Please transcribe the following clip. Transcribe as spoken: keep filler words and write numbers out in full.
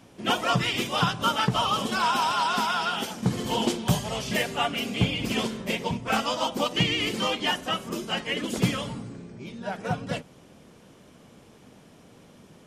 No prodigo a toda cosa, como broche pa' mi niño, he comprado dos potitos y hasta fruta, que ilusión, y la grande